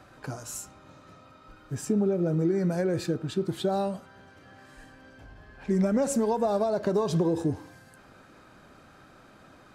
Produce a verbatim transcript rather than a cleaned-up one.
כעס. ושימו לב למילים האלה שפשוט אפשר להינמס מרוב האהבה לקדוש ברוך הוא.